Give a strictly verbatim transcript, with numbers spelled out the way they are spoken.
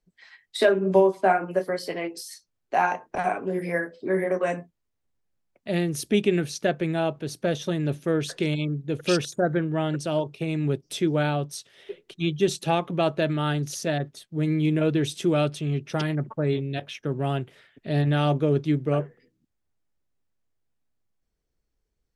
showed both um, the first innings that uh, we were here. We were here to win. And speaking of stepping up, especially in the first game, the first seven runs all came with two outs. Can you just talk about that mindset when you know there's two outs and you're trying to play an extra run? And I'll go with you, bro.